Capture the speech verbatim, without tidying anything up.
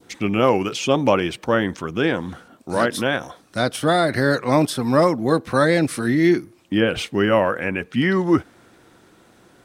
to know that somebody is praying for them right that's, now. That's right. Here at Lonesome Road, we're praying for you. Yes, we are. And if you